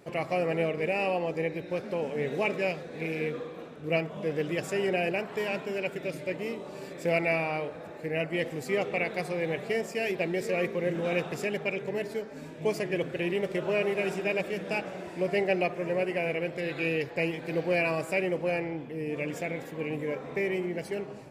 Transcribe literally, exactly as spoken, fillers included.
Trabajado de manera ordenada, vamos a tener dispuestos eh, guardias eh, durante, desde el día seis en adelante, antes de la fiesta de Santa Aquí. Se van a generar vías exclusivas para casos de emergencia y también se va a disponer lugares especiales para el comercio, cosa que los peregrinos que puedan ir a visitar la fiesta no tengan la problemática de repente de que, que no puedan avanzar y no puedan eh, realizar su peregrinación